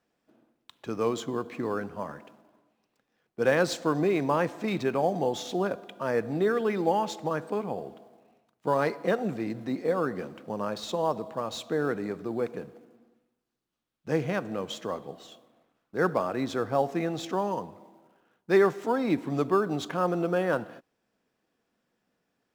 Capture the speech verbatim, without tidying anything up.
to those who are pure in heart. But as for me, my feet had almost slipped. I had nearly lost my foothold, for I envied the arrogant when I saw the prosperity of the wicked. They have no struggles. Their bodies are healthy and strong. They are free from the burdens common to man.